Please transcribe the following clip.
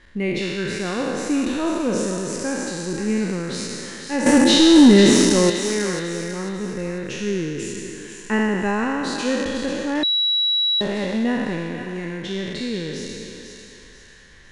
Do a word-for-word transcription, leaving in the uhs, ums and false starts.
Nature herself seemed hopeless and disgusted with the universe, as the chill mist stole wearily among the bare trees, and the boughs dripped with the flesh that had nothing of the energy of tears.